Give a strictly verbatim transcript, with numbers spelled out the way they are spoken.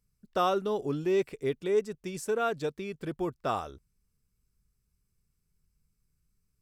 તાલનો ઉલ્લેખ એટલે જ તીસરા જતિ ત્રિપુટ તાલ.